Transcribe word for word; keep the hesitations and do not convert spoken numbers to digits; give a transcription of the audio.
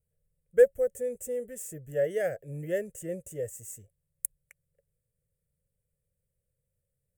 Bepɔ tenten bi si beaeɛ a nnua ntiantia sisi.